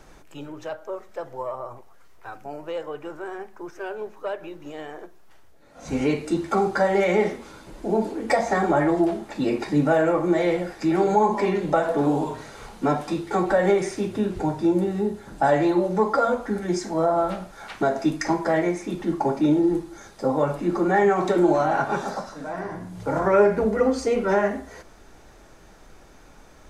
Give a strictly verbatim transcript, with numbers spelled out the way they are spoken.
qui nous apporte à boire. Un bon verre de vin, tout ça nous fera du bien. C'est les petites cancalaises ou qu'à Saint-Malo qui écrivent à leur mère qu'ils ont manqué le bateau. Ma petite cancalaise, si tu continues, aller au bocal tous les soirs. Ma petite cancalaise, si tu continues, t'auras-tu comme un entonnoir. Redoublons ces vins.